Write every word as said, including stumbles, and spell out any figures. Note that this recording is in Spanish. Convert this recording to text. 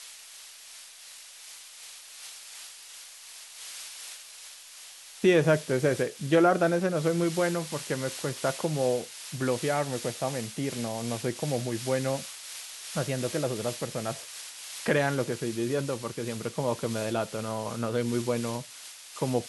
Sí, exacto, es ese. Yo la verdad en ese no soy muy bueno porque me cuesta como blofear, me cuesta mentir, no, no soy como muy bueno haciendo que las otras personas crean lo que estoy diciendo porque siempre como que me delato, no, no soy muy bueno como